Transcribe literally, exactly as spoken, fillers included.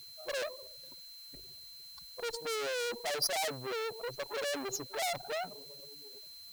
questo paesaggio, questa correndo su carta,